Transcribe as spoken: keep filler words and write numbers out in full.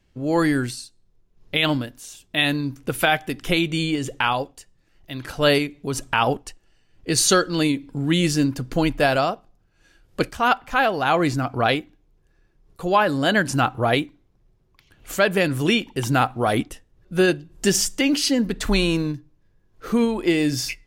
Warriors' ailments and the fact that K D is out and Klay was out is certainly reason to point that up. But Kyle Lowry's not right. Kawhi Leonard's not right. Fred VanVleet is not right. The distinction between who is